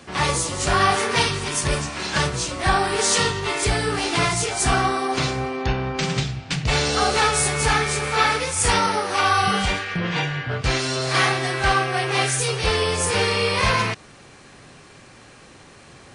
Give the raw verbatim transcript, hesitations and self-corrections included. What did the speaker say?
As you try to make things fit, but you know you should be doing as you're told. Although sometimes you find it so hard, and the wrong way may seem easier.